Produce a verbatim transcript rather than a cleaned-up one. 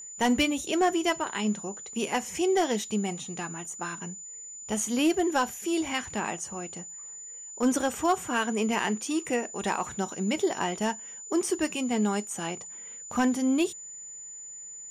dann bin ich immer wieder beeindruckt, wie erfinderisch die Menschen damals waren. Das Leben war viel härter als heute. Unsere Vorfahren in der Antike oder auch noch im Mittelalter und zu Beginn der Neuzeit konnten nicht